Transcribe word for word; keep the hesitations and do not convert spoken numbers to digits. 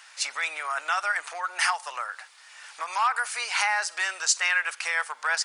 She bring you another important health alert. Mammography has been the standard of care for breast